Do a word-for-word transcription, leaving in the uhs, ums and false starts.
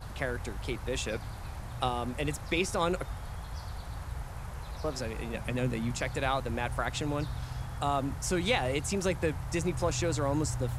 character, Kate Bishop, um, and it's based on. I know that you checked it out, the Matt Fraction one. Um, so yeah, it seems like the Disney Plus shows are almost the